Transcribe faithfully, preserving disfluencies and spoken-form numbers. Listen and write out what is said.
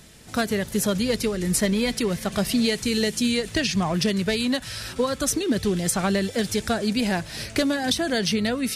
الاقتصادية والإنسانية والثقافية التي تجمع الجانبين وتصميم تونس على الارتقاء بها. كما أشار الجناوي